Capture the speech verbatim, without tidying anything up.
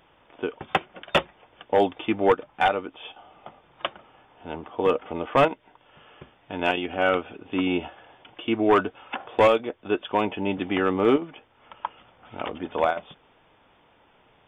the old keyboard out of its, and then pull it up from the front. And now you have the keyboard plug that's going to need to be removed. That would be the last